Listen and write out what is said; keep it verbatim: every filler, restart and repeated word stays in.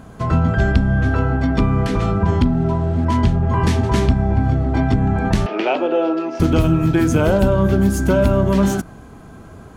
L'Abaddon se donne des airs de mystère dans la